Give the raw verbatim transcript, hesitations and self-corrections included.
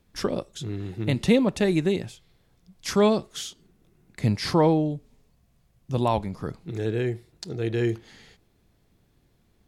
trucks. Mm-hmm. And Tim will tell you this, trucks control the logging crew. They do. They do.